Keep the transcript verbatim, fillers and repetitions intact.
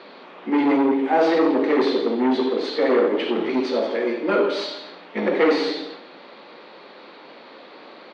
Meaning, as in the case of the musical scale, which repeats after eight notes, in the case